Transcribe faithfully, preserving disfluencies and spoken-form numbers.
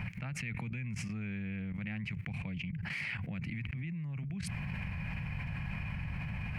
Та, це як один з варіантів походження. От, і відповідно робуст